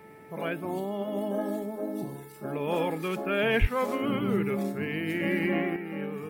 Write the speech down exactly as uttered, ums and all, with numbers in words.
Présent, fleur de tes cheveux de fille,